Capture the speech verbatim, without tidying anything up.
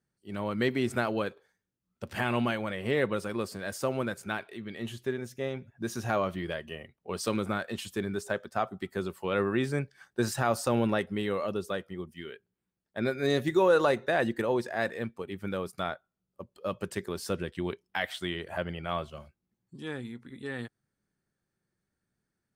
you know, and maybe it's not what the panel might want to hear, but it's like, listen, as someone that's not even interested in this game, this is how I view that game. Or someone's not interested in this type of topic because of for whatever reason, this is how someone like me or others like me would view it. And then if you go at it like that, you could always add input, even though it's not a, a particular subject you would actually have any knowledge on. Yeah, you, yeah.